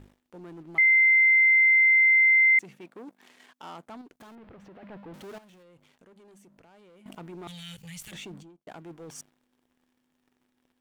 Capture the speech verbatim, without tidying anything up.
spomenúť ma Pacifiku a tam, tam je proste taká kultúra, že rodina si praje, aby mal najstaršie dieťa, aby bol